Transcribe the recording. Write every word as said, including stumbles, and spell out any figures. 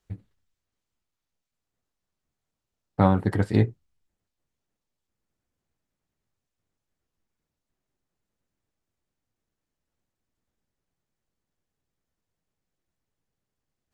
فاهم الفكرة في ايه؟